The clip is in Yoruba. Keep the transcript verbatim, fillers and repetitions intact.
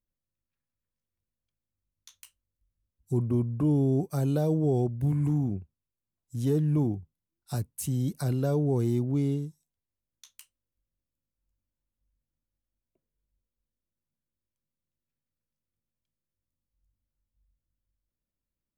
òdòdó aláwọ̀ búlúù, yẹ́lò àti aláwọ̀ ewé.